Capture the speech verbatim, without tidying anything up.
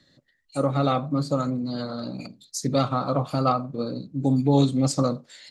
أروح ألعب مثلا آه، سباحة، أروح ألعب آه، جمباز مثلا.